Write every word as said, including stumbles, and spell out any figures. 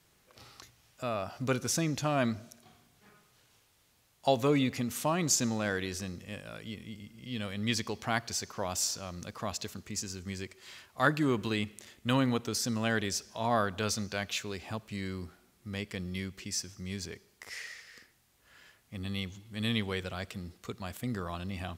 Uh, but at the same time, although you can find similarities in, uh, you, you know, in musical practice across, um, across different pieces of music, arguably knowing what those similarities are doesn't actually help you make a new piece of music in any, in any way that I can put my finger on anyhow.